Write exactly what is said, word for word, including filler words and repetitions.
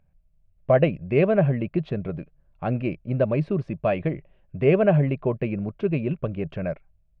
படை தேவனஹள்ளிக்குச் சென்றது. அங்கே இந்த மைசூர் சிப்பாய்கள் தேவனஹள்ளிக் கோட்டையின் முற்றுகையில் பங்கேற்றனர்.